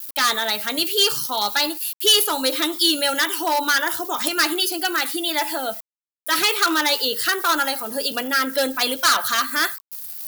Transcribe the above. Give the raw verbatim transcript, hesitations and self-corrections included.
การอะไรคะนี่พี่ขอไปพี่ส่งไปทั้งอีเมลนะโทรมาแล้วเขาบอกให้มาที่นี่ฉันก็มาที่นี่แล้วเธอจะให้ทำอะไรอีกขั้นตอนอะไรของเธออีกมันนานเกินไปหรือเปล่าคะฮะ